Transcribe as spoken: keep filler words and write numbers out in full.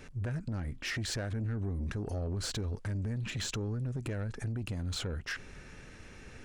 That night she sat in her room till all was still, and then she stole into the garret and began a search.